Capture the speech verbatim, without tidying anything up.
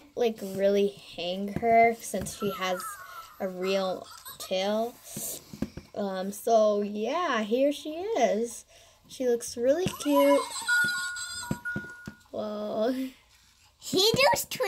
like really hang her since she has a real tail. Um, so yeah, here she is. She looks really cute. Well, he just